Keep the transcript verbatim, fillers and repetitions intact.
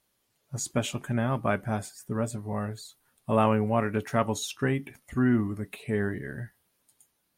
A special canal bypasses the reservoirs, allowing water to travel straight through the carrier.